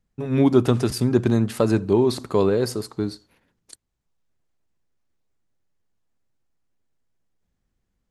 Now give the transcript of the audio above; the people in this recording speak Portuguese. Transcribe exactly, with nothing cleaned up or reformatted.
Não muda tanto assim, dependendo de fazer doce, picolé, essas coisas.